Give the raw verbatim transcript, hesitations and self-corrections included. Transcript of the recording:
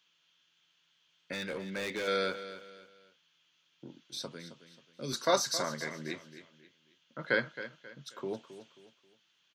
and Omega something. Oh, this Classic Sonic I can be. Okay, that's cool.